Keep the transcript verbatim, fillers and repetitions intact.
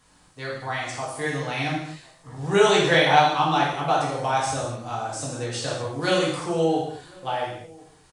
their brand. It's called Fear the Lamb. Really great. I, I'm like, I'm about to go buy some uh, some of their stuff. But really cool, like